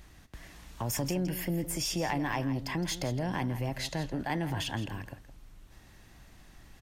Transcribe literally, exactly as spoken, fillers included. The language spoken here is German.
Außerdem befindet sich hier eine eigene Tankstelle, eine Werkstatt und eine Waschanlage.